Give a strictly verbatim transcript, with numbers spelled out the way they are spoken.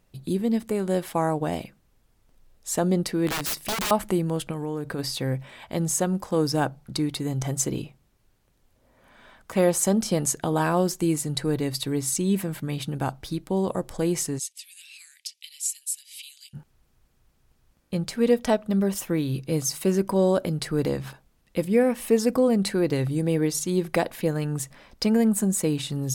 even if they live far away. Some intuitives feed off the emotional roller coaster, and some close up due to the intensity. Clairsentience allows these intuitives to receive information about people or places through the heart and a sense of feeling. Intuitive type number three is physical intuitive. If you're a physical intuitive, you may receive gut feelings, tingling sensations,